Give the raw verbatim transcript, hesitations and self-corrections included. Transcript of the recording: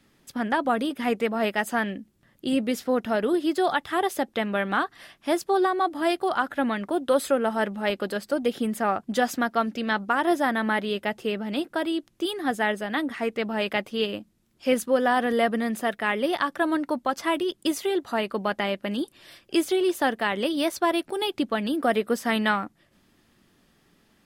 भन्दा बढी घाइते भएका छन्। यी विस्फोटहरू हिजो अठार सेप्टेम्बरमा हेजबोलामा भएको आक्रमणको दोस्रो लहर भएको जस्तो देखिन्छ, जसमा कम्तीमा बाह्र जना मारिएका थिए भने करिब तीन हजार जना घाइते भएका थिए। हेजबोला र लेबनन सरकारले आक्रमणको पछाडि इजरायल भएको बताए पनि इजरायली सरकारले यसबारे कुनै टिप्पणी गरेको छैन।